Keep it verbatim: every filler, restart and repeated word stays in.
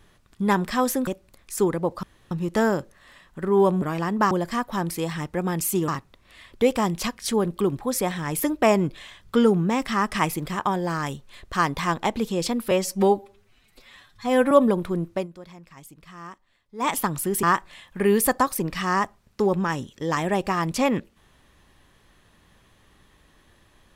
นำเข้าซึ่งสู่ระบบคอมพิวเตอร์รวมร้อยล้านบาทมูลค่าความเสียหายประมาณสี่ล้านบาทด้วยการชักชวนกลุ่มผู้เสียหายซึ่งเป็นกลุ่มแม่ค้าขายสินค้าออนไลน์ผ่านทางแอปพลิเคชัน Facebook ให้ร่วมลงทุนเป็นตัวแทนขายสินค้าและสั่งซื้อสินค้าหรือสต็อกสินค้าตัวใหม่หลายรายการเช่น